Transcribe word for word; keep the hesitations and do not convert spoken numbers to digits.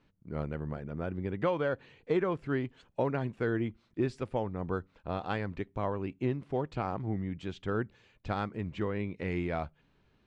No, never mind. I'm not even going to go there. eight oh three oh nine three oh is the phone number. Uh, I am Dick Bowerly in for Tom, whom you just heard. Tom enjoying a uh,